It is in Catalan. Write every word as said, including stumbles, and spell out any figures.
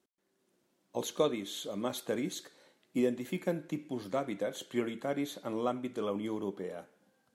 Els codis amb asterisc identifiquen tipus d'hàbitats prioritaris en l'àmbit de la Unió Europea.